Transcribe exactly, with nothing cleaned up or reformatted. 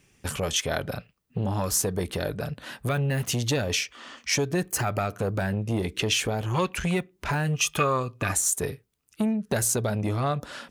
اخراج کردن، محاسبه کردن و نتیجهش شده طبقه بندی کشورها توی پنج تا دسته. این دسته بندی ها هم